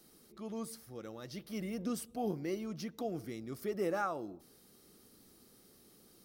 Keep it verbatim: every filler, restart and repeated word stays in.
veículos foram adquiridos por meio de convênio federal.